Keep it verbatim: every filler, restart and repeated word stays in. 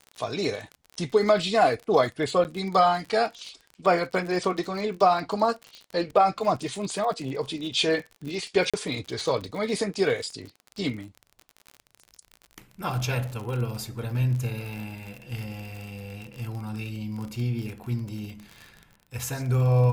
fallire. Ti puoi immaginare, tu hai i tuoi soldi in banca, vai a prendere i soldi con il bancomat e il bancomat ti funziona o ti, o ti dice mi dispiace, ho finito i tuoi soldi. Come ti sentiresti? Dimmi. No, certo, quello sicuramente è, è uno dei motivi e quindi essendo